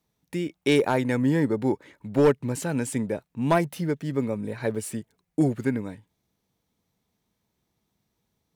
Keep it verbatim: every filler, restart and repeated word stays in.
ꯑꯦ. ꯑꯥꯏ. ꯅ ꯃꯤꯑꯣꯏꯕꯕꯨ ꯕꯣꯔꯗ ꯃꯁꯥꯟꯅꯁꯤꯡꯗ ꯃꯥꯏꯊꯤꯕ ꯄꯤꯕ ꯉꯝꯂꯦ ꯍꯥꯏꯕꯁꯤ ꯎꯕꯗ ꯅꯨꯡꯉꯥꯏ꯫